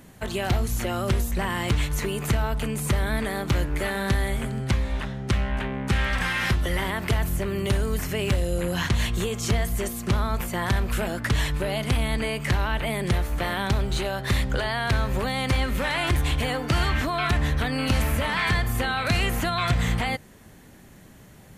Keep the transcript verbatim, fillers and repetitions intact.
You're so sly, sweet talking son of a gun. Well, I've got some news for you. You're just a small-time crook, red-handed caught, and I found your glove. When it rains, it will pour on your side. Sorry, so